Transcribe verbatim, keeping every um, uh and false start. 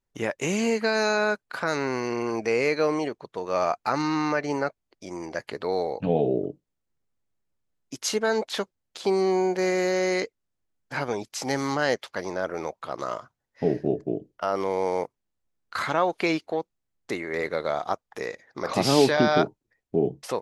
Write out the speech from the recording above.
いや、映画館で映画を見ることがあんまりないんだけど、おー。一番直近で多分いちねんまえとかになるのかな。ほうほうほう。あの、カラオケ行こうっていう映画があって、まあ、実カラオケ行写、こう。おう。そ